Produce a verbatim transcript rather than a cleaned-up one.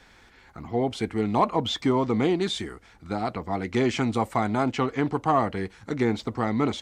and hopes it will not obscure the main issue, that of allegations of financial impropriety against the Prime Minister.